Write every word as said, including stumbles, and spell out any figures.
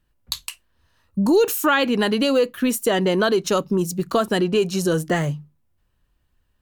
Good Friday na the day wey Christian dem no dey chop meat because na the day Jesus die.